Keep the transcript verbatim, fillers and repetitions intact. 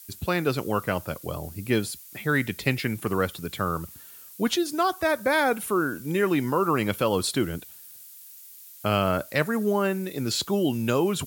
His plan doesn't work out that well. He gives Harry detention for the rest of the term, which is not that bad for nearly murdering a fellow student. Uh, everyone in the school knows